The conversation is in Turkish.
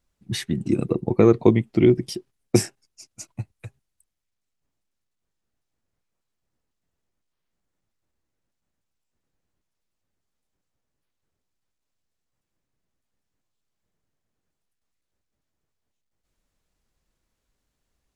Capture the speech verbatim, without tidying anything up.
Hiç bildiğin adam. O kadar komik duruyordu ki.